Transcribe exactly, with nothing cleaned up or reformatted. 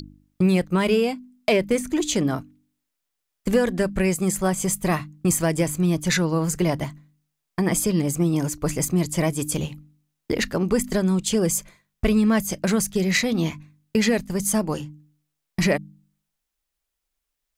«Нет, Мария, это исключено», — твердо произнесла сестра, не сводя с меня тяжелого взгляда. Она сильно изменилась после смерти родителей. Слишком быстро научилась принимать жесткие решения и жертвовать собой. Жертв...